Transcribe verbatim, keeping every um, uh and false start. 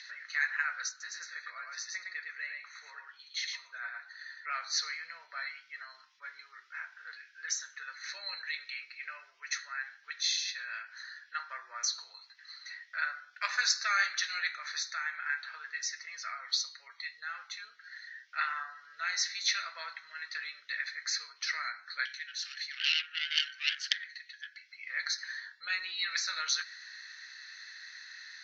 So you can have a specific or a distinctive ring for each of the routes. So you know by, you know, when you listen to the phone ringing, you know which one, which uh, number was called. Um, office time, generic office time and holiday settings are supported now too. Um, nice feature about monitoring the F X O trunk, like, you know, so if you have rights connected to the P P X, many resellers